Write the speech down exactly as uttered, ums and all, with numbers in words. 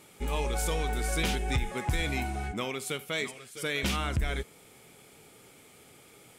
Oh, the soul's the sympathy, but then he noticed her face. Same eyes got it.